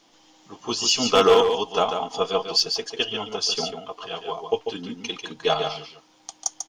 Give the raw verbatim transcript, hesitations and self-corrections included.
L'opposition d'alors vota en faveur de cette expérimentation après avoir obtenu quelques gages.